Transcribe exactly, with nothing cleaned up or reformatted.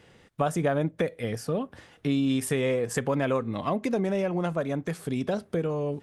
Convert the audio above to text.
Básicamente eso, y se, se pone al horno. Aunque también hay algunas variantes fritas, pero